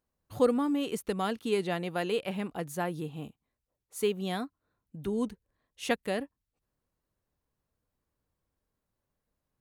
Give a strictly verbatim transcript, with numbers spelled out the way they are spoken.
خرما میں استعمال کیے جانے والے اہم اجزاء یہ ہیں سیویاں، دودھ، شکر